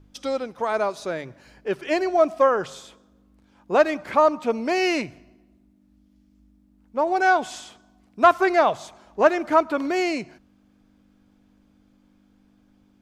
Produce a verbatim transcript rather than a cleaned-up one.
stood and cried out, saying, if anyone thirsts, let him come to me. No one else. Nothing else. Let him come to me.